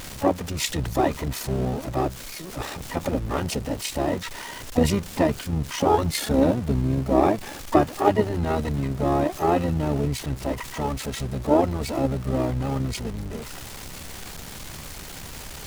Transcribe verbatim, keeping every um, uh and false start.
property stood vacant for about a couple of months at that stage, busy taking transfer, the new guy, but I didn't know the new guy, I didn't know when he's going to take transfer, so the garden was overgrown, no one was living there.